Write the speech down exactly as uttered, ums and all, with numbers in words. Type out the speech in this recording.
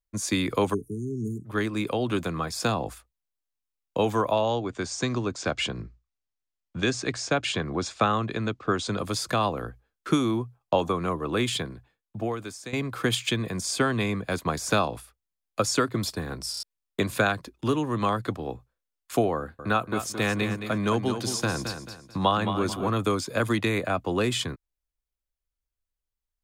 over all greatly older than myself, over all with a single exception. This exception was found in the person of a scholar who, although no relation, bore the same Christian and surname as myself, a circumstance, in fact, little remarkable, for, notwithstanding, notwithstanding a noble, a noble descent, descent, mine was one of those everyday appellations